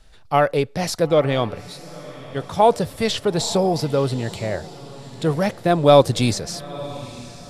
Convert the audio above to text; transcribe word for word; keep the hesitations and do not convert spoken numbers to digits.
are a pescador de hombres. You're called to fish for the souls of those in your care. Direct them well to Jesus.